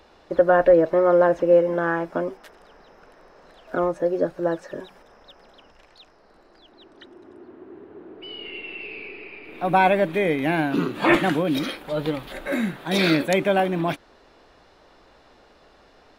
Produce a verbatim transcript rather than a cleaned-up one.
यताबाट हेर्नै मन लाग्छ कि हेरि नआए पनि आउँछ कि जस्तो लाग्छ। अब बाह्र गते यहाँ घटना भयो नि हजुर अनि चैत लाग्ने